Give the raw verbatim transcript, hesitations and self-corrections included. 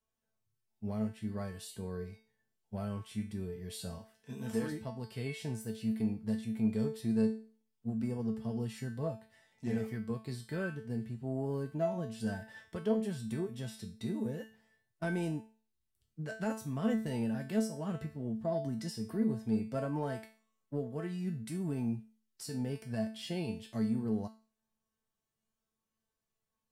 Why don't you write a story? Why don't you do it yourself? There's we... publications that you can that you can go to that will be able to publish your book. Yeah. And if your book is good, then people will acknowledge that. But don't just do it just to do it. I mean, th- that's my thing, and I guess a lot of people will probably disagree with me, but I'm like, well, what are you doing to make that change? Are you relying